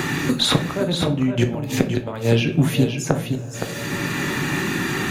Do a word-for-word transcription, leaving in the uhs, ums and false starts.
sont très répandues durant les fêtes de mariage ou fiançailles.